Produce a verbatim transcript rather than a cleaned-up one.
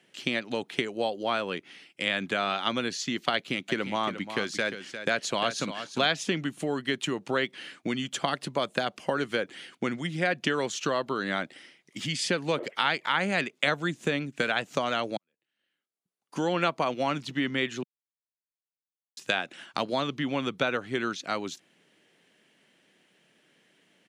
can't locate Walt Wiley, and uh, I'm going to see if I can't get I him can't on get because, him on because that, that that's awesome. that's awesome. Last thing before we get to a break, when you talked about that part of it, when we had Darryl Strawberry on, he said, look, I, I had everything that I thought I wanted. Growing up, I wanted to be a major league. That I wanted to be one of the better hitters. I was